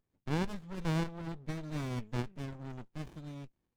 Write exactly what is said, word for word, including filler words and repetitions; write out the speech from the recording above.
That is when I will believe that there will officially